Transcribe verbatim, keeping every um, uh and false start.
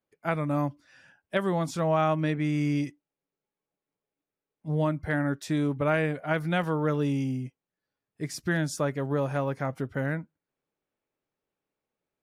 I don't know, every once in a while, maybe one parent or two, but I, I've never really experienced like a real helicopter parent.